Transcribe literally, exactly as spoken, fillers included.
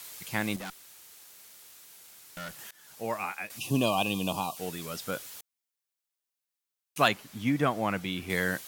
counting down, or, or uh, you know, I don't even know how old he was, but like, you don't want to be here.